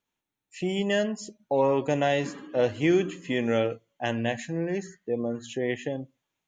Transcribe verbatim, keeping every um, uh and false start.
Fenians organized a huge funeral and nationalist demonstration.